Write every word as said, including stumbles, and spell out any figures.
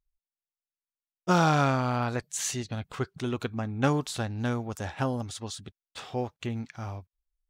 Uh, let's see, I'm gonna quickly look at my notes so I know what the hell I'm supposed to be talking about.